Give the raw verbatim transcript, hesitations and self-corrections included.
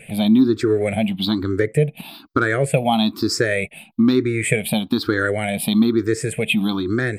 because I knew that you were one hundred percent convicted, but I also wanted to say, maybe you should have said it this way, or I wanted to say, maybe this is what you really meant.